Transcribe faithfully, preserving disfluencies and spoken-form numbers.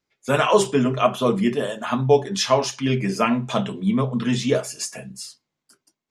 Seine Ausbildung absolvierte er in Hamburg in Schauspiel, Gesang, Pantomime und Regieassistenz.